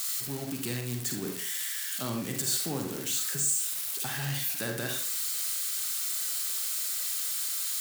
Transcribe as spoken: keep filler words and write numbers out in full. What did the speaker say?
we'll be getting into it, um, into spoilers, because I that that